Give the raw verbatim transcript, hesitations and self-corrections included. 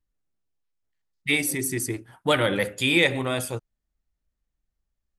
Sí, sí, sí, sí. Bueno, el esquí es uno de esos.